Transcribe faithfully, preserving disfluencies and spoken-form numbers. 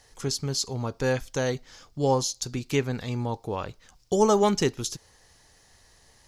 Christmas or my birthday was to be given a Mogwai. All I wanted was to